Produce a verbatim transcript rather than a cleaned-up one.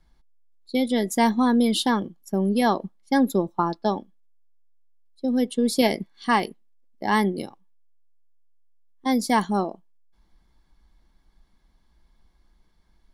接着在画面上从右向左滑动，就会出现 Hide 的按钮，按下后